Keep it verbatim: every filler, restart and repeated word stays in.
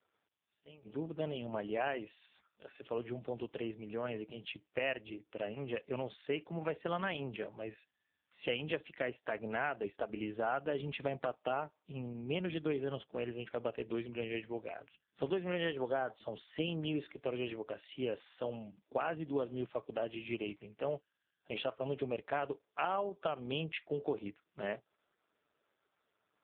Sem dúvida nenhuma. Aliás, você falou de um vírgula três milhões e que a gente perde para a Índia. Eu não sei como vai ser lá na Índia, mas se a Índia ficar estagnada, estabilizada, a gente vai empatar em menos de dois anos com eles, a gente vai bater dois milhões de advogados. São dois milhões de advogados, são cem mil escritórios de advocacia, são quase duas mil faculdades de direito. Então, a gente está falando de um mercado altamente concorrido, né?